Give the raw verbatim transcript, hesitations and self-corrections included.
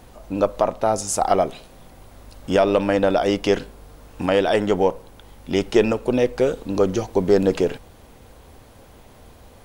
nga partage sa alal yàlla may na la ay kër may la ay njaboot li kenn ku nekk nga jox ko benn kër